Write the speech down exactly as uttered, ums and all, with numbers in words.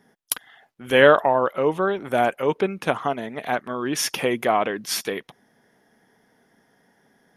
There are over that open to hunting at Maurice K. Goddard State Park.